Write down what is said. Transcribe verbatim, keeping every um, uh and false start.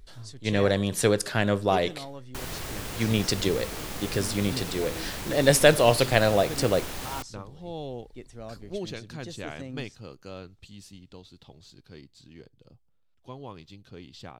So you know what I mean? So it's kind of like you need to do it because you need to do it. In a sense, also kind of like to like. 然后目前看起来 Mac 跟 P C 都是同时可以支援的，官网已经可以下